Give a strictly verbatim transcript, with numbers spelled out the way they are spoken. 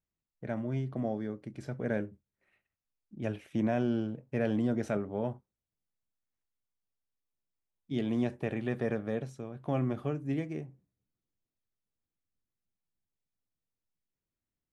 Era muy como obvio que quizás fuera él. Y al final era el niño que salvó. Y el niño es terrible perverso. Es como el mejor, diría que...